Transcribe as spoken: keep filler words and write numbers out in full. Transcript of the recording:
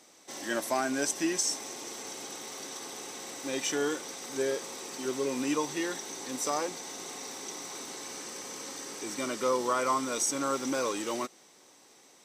You're going to find this piece. Make sure that your little needle here inside is going to go right on the center of the metal. You don't want